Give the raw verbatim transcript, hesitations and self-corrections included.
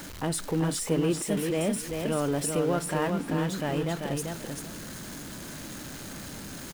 Es comercialitza fresc, però la seua carn no és gaire prestada.